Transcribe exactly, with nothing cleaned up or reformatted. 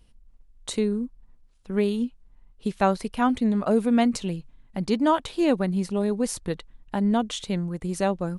two, three. He fell to counting them over mentally, and did not hear when his lawyer whispered and nudged him with his elbow.